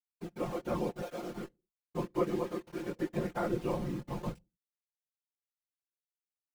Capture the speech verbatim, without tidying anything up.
اینجاها جواب نداره. دنبال بالا بوده فکر نکرده جامعه میکنه.